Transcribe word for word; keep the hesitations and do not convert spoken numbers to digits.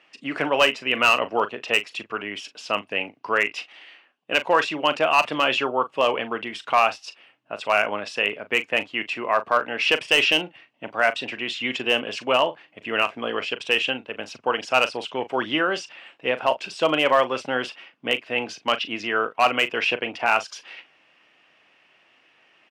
you can relate to the amount of work it takes to produce something great. And of course, you want to optimize your workflow and reduce costs. That's why I want to say a big thank you to our partner, ShipStation, and perhaps introduce you to them as well. If you are not familiar with ShipStation, they've been supporting Side Hustle School for years. They have helped so many of our listeners make things much easier, automate their shipping tasks,